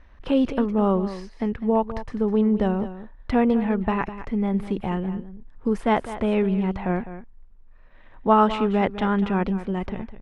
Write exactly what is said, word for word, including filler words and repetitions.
Kate arose and walked to the window, turning her back to Nancy Ellen, who sat staring at her, while she read John Jardine's letter.